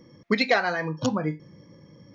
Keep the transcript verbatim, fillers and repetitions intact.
วิธีการอะไรมึงพูดมาดิ